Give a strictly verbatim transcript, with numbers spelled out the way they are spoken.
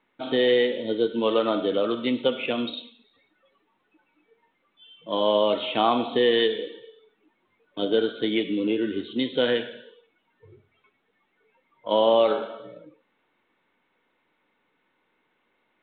से हज़रत मौलाना जलालुद्दीन सब शम्स और शाम से हज़रत सैयद मुनीरुल हिस्नी साहब और